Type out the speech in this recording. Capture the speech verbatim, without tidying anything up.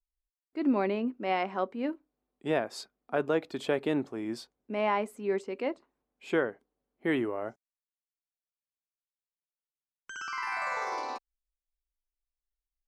Good morning. May I help you? Yes, I'd like to check in, please. May I see your ticket? Sure. Here you are.